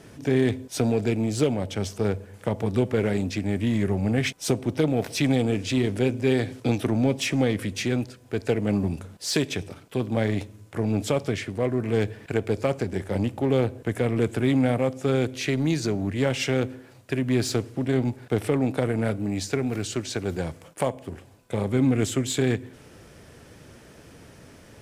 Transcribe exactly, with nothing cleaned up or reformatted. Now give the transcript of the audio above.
de să modernizăm această capodoperă a ingineriei românești, să putem obține energie verde într-un mod și mai eficient pe termen lung. Seceta, tot mai pronunțată și valurile repetate de caniculă pe care le trăim ne arată ce miză uriașă trebuie să punem pe felul în care ne administrăm resursele de apă. Faptul că avem resurse